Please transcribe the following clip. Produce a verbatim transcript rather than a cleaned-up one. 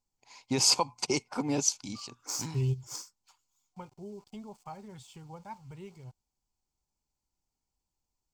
E eu só perco minhas fichas. Sim. Mano, o King of Fighters chegou a dar briga